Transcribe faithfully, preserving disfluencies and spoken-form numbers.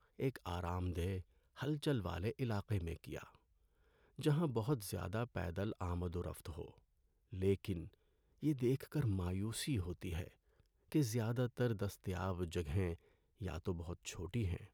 ایک آرام دہ، ہلچل والے علاقے میں کیا جہاں بہت زیادہ پیدل آمد و رفت ہو، لیکن یہ دیکھ کر مایوسی ہوتی ہے کہ زیادہ تر دستیاب جگہیں یا تو بہت چھوٹی ہیں